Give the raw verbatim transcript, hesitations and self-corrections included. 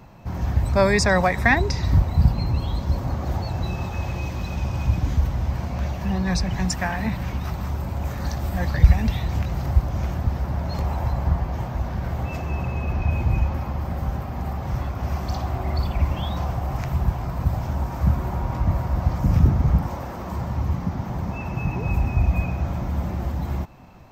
Chloe's our white friend. And then there's our friend Sky, our gray friend.